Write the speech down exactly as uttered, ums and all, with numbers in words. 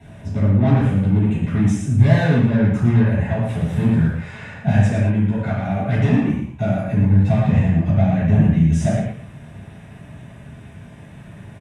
but a wonderful Dominican priest, very, very clear and helpful thinker. Uh, he's got a new book about identity, uh, and we're going to talk to him about identity the second.